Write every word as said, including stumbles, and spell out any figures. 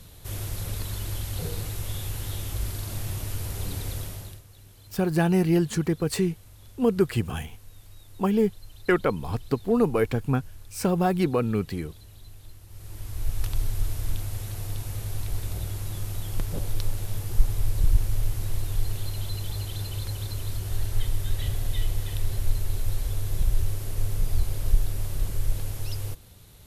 Sir, जाने rail छुटेपछि म दुखी भएँ। मैले एउटा महत्त्वपूर्ण बैठकमा सहभागी बन्नु थियो।